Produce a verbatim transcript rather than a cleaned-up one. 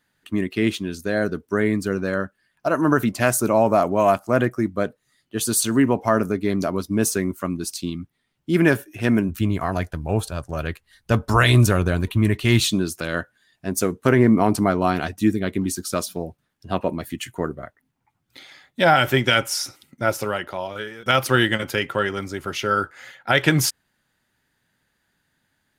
communication is there. The brains are there. I don't remember if he tested all that well athletically, but just the cerebral part of the game that was missing from this team. Even if him and Feeney aren't like the most athletic, the brains are there and the communication is there. And so putting him onto my line, I do think I can be successful and help out my future quarterback. Yeah, I think that's that's the right call. That's where you're going to take Corey Linsley for sure. I can